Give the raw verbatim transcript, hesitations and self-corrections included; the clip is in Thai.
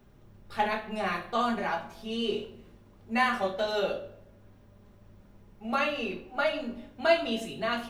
พนักงานต้อนรับที่หน้าเคาน์เตอร์ไม่ไม่ไม่มีสีหน้า